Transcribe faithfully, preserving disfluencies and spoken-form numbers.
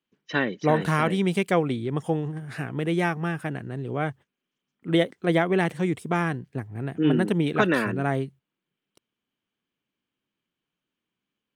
ใรองเท้าช่ที่มีแค่เกาหลีมันคงหาไม่ได้ยากมากขนาดนั้นหรือว่าระยะระยะเวลาที่เขาอยู่ที่บ้านหลังนั้นน่ะๆอืมมันน่าจะมีหลักก็นาน ฐานอะไร